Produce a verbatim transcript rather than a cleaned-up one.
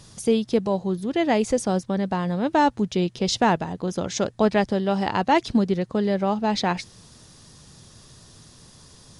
جلسه‌ای که با حضور رئیس سازمان برنامه و بودجه کشور برگزار شد. قدرت الله ابک مدیر کل راه و شهر